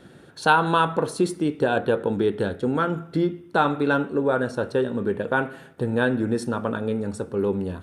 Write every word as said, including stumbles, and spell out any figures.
Sama persis, tidak ada pembeda, cuman di tampilan luarnya saja yang membedakan dengan unit senapan angin yang sebelumnya.